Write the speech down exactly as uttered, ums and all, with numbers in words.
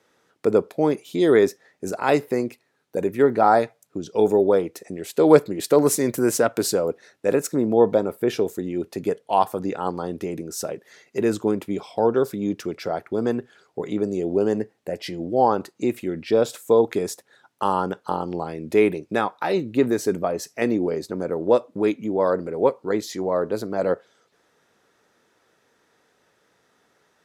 But the point here is, is I think that if you're a guy who's overweight and you're still with me, you're still listening to this episode, that it's going to be more beneficial for you to get off of the online dating site. It is going to be harder for you to attract women or even the women that you want if you're just focused on online dating. Now, I give this advice anyways, no matter what weight you are, no matter what race you are, it doesn't matter